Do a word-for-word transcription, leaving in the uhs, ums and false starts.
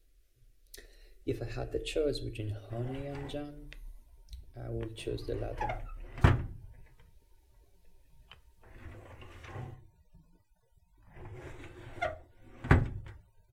If I had the choice between honey and jam, I would choose the latter.